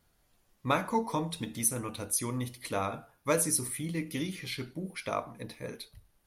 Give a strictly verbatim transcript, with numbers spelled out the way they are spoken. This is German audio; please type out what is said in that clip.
Marco kommt mit dieser Notation nicht klar, weil sie so viele griechische Buchstaben enthält.